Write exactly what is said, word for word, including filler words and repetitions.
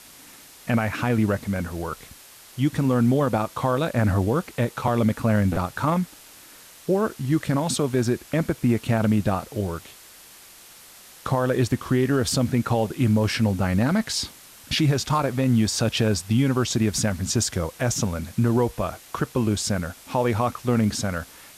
and I highly recommend her work. You can learn more about Carla and her work at carla mclaren dot com, or you can also visit empathy academy dot org. Carla is the creator of something called Emotional Dynamics. She has taught at venues such as the University of San Francisco, Esalen, Naropa, Kripalu Center, Hollyhock Learning Center,